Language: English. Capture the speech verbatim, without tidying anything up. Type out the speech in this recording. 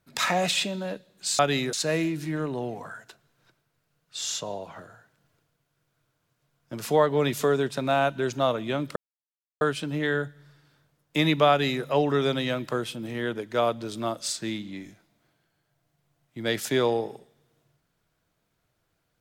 passionate Savior, Lord, saw her. And before I go any further tonight, there's not a young person here, anybody older than a young person here, that God does not see you. You may feel